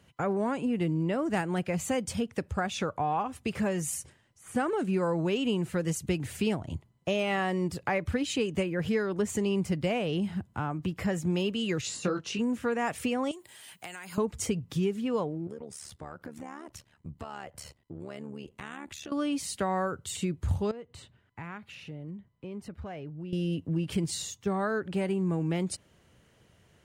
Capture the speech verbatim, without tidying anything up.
I want you to know that. And like I said, take the pressure off, because some of you are waiting for this big feeling. And I appreciate that you're here listening today um, because maybe you're searching for that feeling. And I hope to give you a little spark of that. But when we actually start to put action into play, we we can start getting momentum.